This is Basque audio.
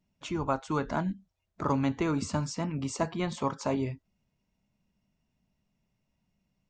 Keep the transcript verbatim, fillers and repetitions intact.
bertsio batzuetan, Prometeo izan zen gizakien sortzaile.